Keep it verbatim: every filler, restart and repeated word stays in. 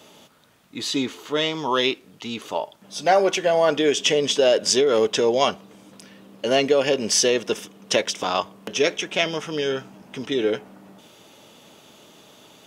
you see frame rate default. So now what you're going to want to do is change that zero to a one. And then go ahead and save the text file. Eject your camera from your computer.